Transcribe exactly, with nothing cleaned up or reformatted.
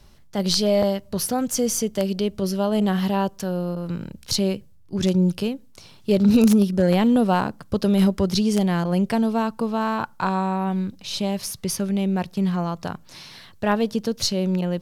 Takže poslanci si tehdy pozvali nahrát uh, tři úředníky. Jedním z nich byl Jan Novák, potom jeho podřízená Lenka Nováková a šéf spisovny Martin Halata. Právě tito tři měli